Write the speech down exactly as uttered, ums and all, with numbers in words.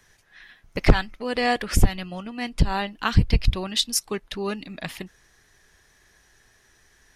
Bekannt wurde er durch seine monumentalen architektonischen Skulpturen im öffentlichen